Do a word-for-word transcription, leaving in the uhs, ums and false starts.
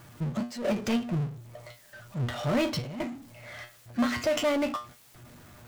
und zu entdecken. Und heute macht der kleine